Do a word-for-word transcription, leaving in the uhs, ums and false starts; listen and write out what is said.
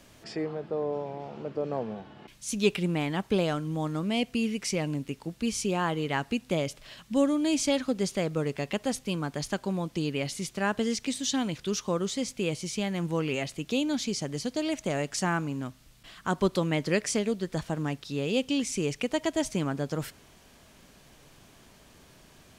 Με το, με το νόμο. Συγκεκριμένα, πλέον μόνο με επίδειξη αρνητικού πι σι αρ ή rapid test μπορούν να εισέρχονται στα εμπορικά καταστήματα, στα κομμωτήρια, στις τράπεζες και στους ανοιχτούς χώρους εστίασης οι ανεμβολίαστοι και οι νοσήσαντες το τελευταίο εξάμηνο. Από το μέτρο εξαιρούνται τα φαρμακεία, οι εκκλησίες και τα καταστήματα τροφίμων.